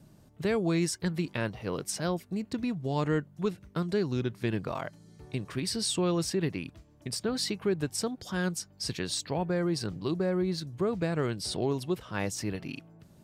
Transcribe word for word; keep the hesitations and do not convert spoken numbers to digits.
Their waste and the anthill itself need to be watered with undiluted vinegar. Increases soil acidity. It's no secret that some plants, such as strawberries and blueberries, grow better in soils with high acidity.